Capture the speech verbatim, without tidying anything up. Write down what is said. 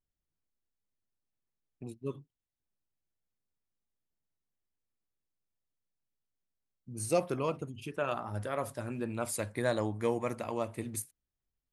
بالظبط. بالظبط اللي هو انت في الشتاء هتعرف تهندل نفسك كده، لو الجو برد قوي هتلبس